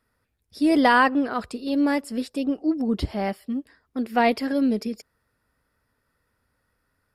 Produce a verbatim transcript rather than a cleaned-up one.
Hier lagen auch die ehemals wichtigen U-Boot-Häfen und weitere Militärzentren.